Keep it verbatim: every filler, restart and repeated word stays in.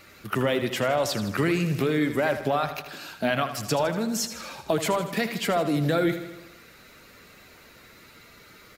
Graded trails from green, blue, red, black, and up to diamonds. I would try and pick a trail that you know